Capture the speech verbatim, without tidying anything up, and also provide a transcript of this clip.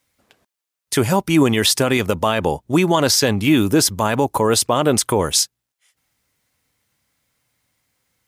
To help you in your study of the Bible, we want to send you this Bible correspondence course.